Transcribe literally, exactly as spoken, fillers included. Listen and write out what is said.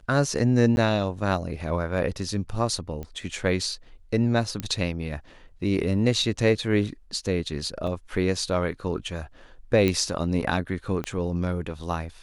As in the Nile Valley, however, it is impossible to trace in Mesopotamia the initiatory stages of prehistoric culture based on the agricultural mode of life.